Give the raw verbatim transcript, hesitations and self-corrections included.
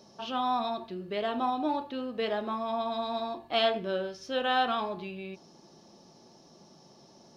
Argent, tout bel amant, mon tout bel amant, elle me sera rendue.